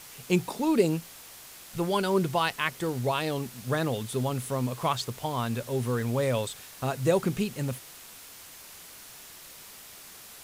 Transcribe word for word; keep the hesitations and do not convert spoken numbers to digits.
including the one owned by actor Ryan Reynolds, the one from across the pond over in Wales. Uh, they'll compete in the